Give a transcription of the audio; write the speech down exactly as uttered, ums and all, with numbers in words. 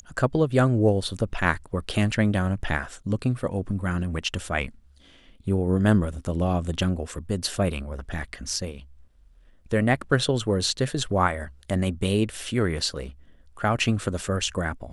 A couple of young wolves of the pack were cantering down a path, looking for open ground in which to fight. You will remember that the law of the jungle forbids fighting where the pack can see. Their neck bristles were as stiff as wire, and they bayed furiously, crouching for the first grapple.